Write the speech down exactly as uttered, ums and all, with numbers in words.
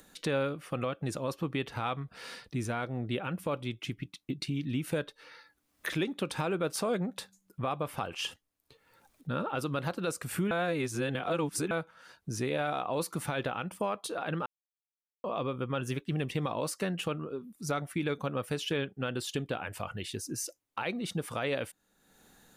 von Leuten, die es ausprobiert haben, die sagen, die Antwort, die G P T liefert, klingt total überzeugend, war aber falsch. Ne? Also man hatte das Gefühl, eine sehr ausgefeilte Antwort einem, aber wenn man sich wirklich mit dem Thema auskennt, schon sagen viele, konnte man feststellen, nein, das stimmte einfach nicht. Es ist eigentlich eine freie Erfindung.